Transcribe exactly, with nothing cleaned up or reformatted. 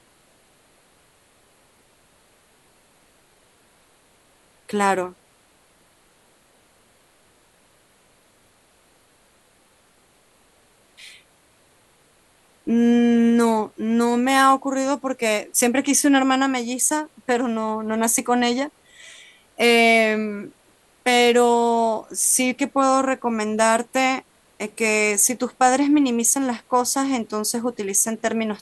Claro. Mm, No, no me ha ocurrido porque siempre quise una hermana melliza, pero no, no nací con ella. Em, pero sí que puedo recomendarte eh, que si tus padres minimizan las cosas, entonces utilicen términos